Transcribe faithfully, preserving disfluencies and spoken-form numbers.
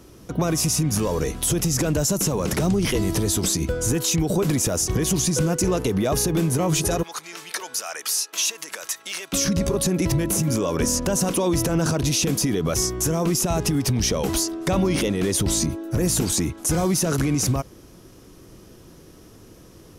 საკმარისი სიმძლავრე. Სვეთისგან დასაცავად გამოიყენეთ რესურსი. ზეთში მოხვედრისას რესურსის ნაწილაკები ავსებენ ძრავში წარმოქმნილ მიკრობზარებს. შედეგად იღებთ შვიდი პროცენტით მეტ სიმძლავრეს და საწვავის დანახარჯის შემცირებას. ძრავი საათივით მუშაობს. გამოიყენე რესურსი. რესურსი ძრავის აღდგენის